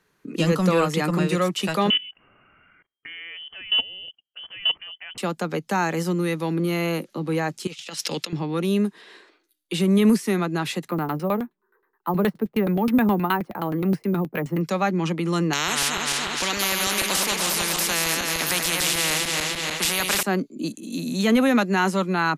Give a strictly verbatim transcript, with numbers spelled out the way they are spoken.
Jankom Ďurovčíkom. Tá veta rezonuje vo mne, lebo ja tiež často o tom hovorím, že nemusíme mať na všetko názor, alebo respektíve môžeme ho mať, ale nemusíme ho prezentovať, môže byť len náš. Podľa mňa je veľmi oslobozujúce vedieť, že, že ja predsa, ja nebudem mať názor na